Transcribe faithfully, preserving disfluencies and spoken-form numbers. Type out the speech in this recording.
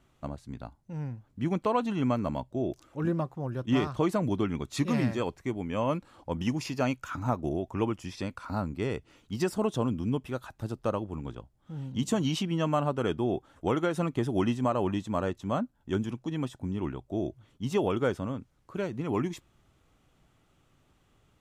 남았습니다. 음. 미국은 떨어질 일만 남았고 올릴 만큼 올렸다. 예, 더 이상 못 올리는 거. 지금 예. 이제 어떻게 보면 미국 시장이 강하고 글로벌 주식시장이 강한 게 이제 서로 저는 눈높이가 같아졌다라고 보는 거죠. 음. 이천이십이 년만 하더라도 월가에서는 계속 올리지 마라 올리지 마라 했지만 연준은 끊임없이 금리를 올렸고 이제 월가에서는 그래 니네 올리고 싶